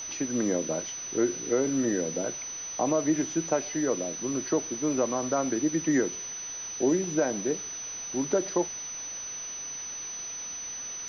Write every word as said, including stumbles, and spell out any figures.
geçirmiyorlar, ölmüyorlar ama virüsü taşıyorlar. Bunu çok uzun zamandan beri biliyoruz. O yüzden de burada çok